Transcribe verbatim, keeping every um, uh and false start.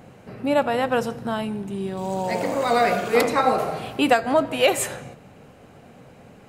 Mira para allá, pero eso... Ay, Dios. Hay que probarla, a ver. Voy a echar otra. Y está como tiesa.